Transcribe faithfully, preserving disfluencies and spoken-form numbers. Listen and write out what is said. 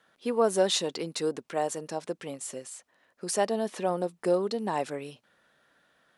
He was ushered into the presence of the princess, who sat on a throne of gold and ivory.